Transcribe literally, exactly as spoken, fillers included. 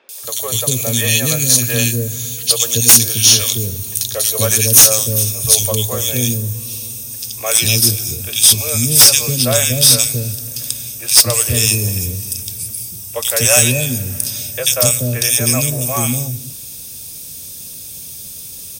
Какое-то мгновение на земле, чтобы не совершил, как говорится в заупокойной молитве. То есть мы все нуждаемся в исправлении. Покаяние — это перемена ума,